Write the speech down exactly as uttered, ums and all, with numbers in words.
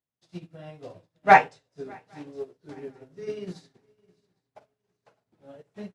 steep angle. Right. To, right. To, to, to these, I think